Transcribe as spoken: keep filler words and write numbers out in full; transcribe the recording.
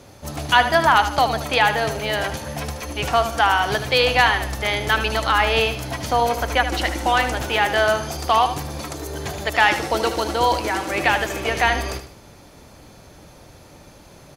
Ada lah, stok mesti ada punya. Because dah letih kan, dan nak minum air. So setiap checkpoint mesti ada stop dekat pondok-pondok yang mereka ada sediakan.